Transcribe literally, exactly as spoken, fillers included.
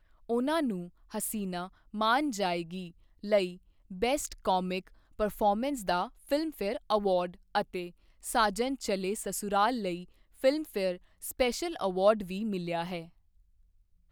ਉਨ੍ਹਾਂ ਨੂੰ 'ਹਸੀਨਾ ਮਾਨ ਜਾਏਗੀ' ਲਈ ਬੈਸਟ ਕਾਮਿਕ ਪਰਫਾਰਮੈਂਸ ਦਾ ਫਿਲਮਫੇਅਰ ਅਵਾਰਡ ਅਤੇ 'ਸਾਜਨ ਚਲੇ ਸਸੁਰਾਲ' ਲਈ ਫਿਲਮਫੇਅਰ ਸਪੈਸ਼ਲ ਅਵਾਰਡ ਵੀ ਮਿਲਿਆ ਹੈ।